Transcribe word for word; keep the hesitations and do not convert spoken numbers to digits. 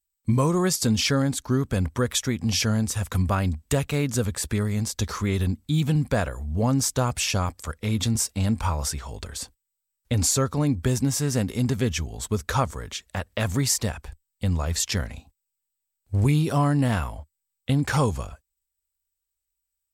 Motorist Insurance Group and Brick Street Insurance have combined decades of experience to create an even better one-stop shop for agents and policyholders, encircling businesses and individuals with coverage at every step in life's journey. We are now Encova.